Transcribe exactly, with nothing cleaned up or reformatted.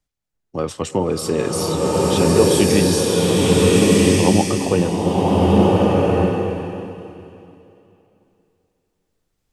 Ouais, franchement, ouais, c'est, c'est- j'adore ce dueliste. Il est vraiment incroyable.